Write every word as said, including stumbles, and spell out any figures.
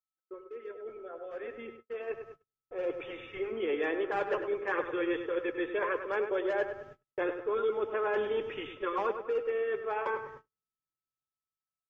جمله اون مواردی است که پیشینیه، یعنی قبل از این که افزایش داده بشه حتما باید دستگاه متولی پیشنهاد بده و